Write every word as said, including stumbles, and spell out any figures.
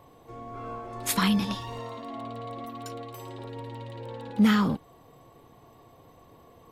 Finally. Now,